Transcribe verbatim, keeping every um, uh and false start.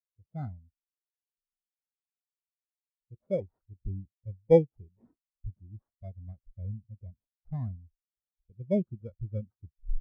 the sound. The space would be the voltage produced by the microphone against time, but the voltage represents the